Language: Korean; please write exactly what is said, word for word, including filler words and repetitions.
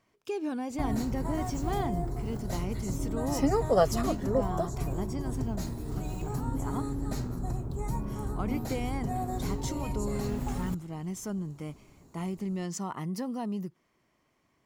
쉽게 변하지 않는다고 하지만 그래도 나이 들수록 생각보다 차가 별로 없다. 달라지는 사람들 같더라고요. 어릴 땐 좌충우돌 불안불안했었는데 나이 들면서 안정감이 느